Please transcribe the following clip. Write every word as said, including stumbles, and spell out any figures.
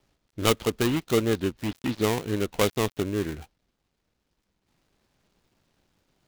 Notre pays connaît depuis six ans une croissance nulle.